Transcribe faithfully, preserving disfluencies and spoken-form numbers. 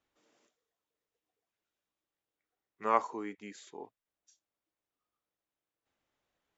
нахуй иди со